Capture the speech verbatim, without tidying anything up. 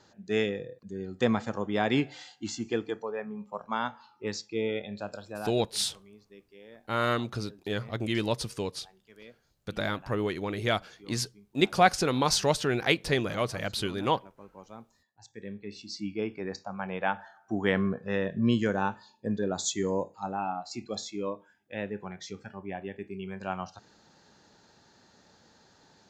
de, del tema ferroviari, i sí que el que podem informar és que ens ha traslladat thoughts. De que um, because yeah, I can give you lots of thoughts, but they aren't probably what you want to hear. Is Nick Claxton a must roster in an eight-team league? I would say absolutely not. Esperem que així sigui i que d'esta manera puguem eh, millorar en relació a la situació eh, de connexió ferroviària que tenim entre la nostra